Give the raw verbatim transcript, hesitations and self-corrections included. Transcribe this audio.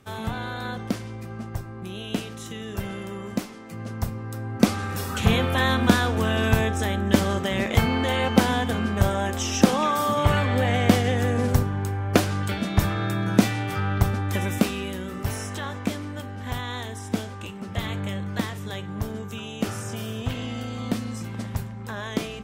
Me too. Can't find my words, I know they're in there, but I'm not sure where. Ever feel stuck in the past, looking back at life like movie scenes? I